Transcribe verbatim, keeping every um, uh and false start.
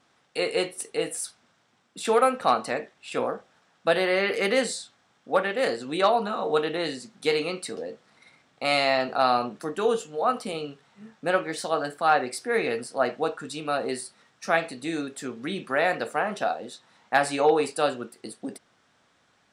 it, it's it's short on content, sure, but it it is what it is. We all know what it is getting into it. And um, for those wanting Metal Gear Solid five experience, like what Kojima is trying to do to rebrand the franchise, as he always does with with